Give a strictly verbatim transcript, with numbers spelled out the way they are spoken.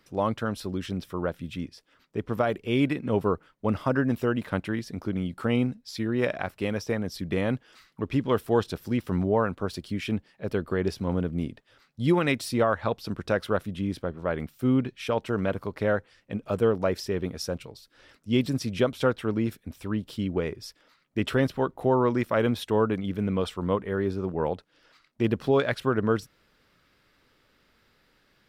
long-term solutions for refugees. They provide aid in over one hundred thirty countries, including Ukraine, Syria, Afghanistan, and Sudan, where people are forced to flee from war and persecution at their greatest moment of need. U N H C R helps and protects refugees by providing food, shelter, medical care, and other life-saving essentials. The agency jumpstarts relief in three key ways. They transport core relief items stored in even the most remote areas of the world. They deploy expert emergency